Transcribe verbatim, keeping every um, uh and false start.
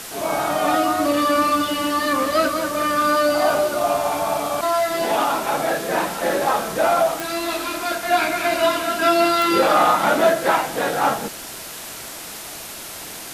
يا حمد تحت الأقدام.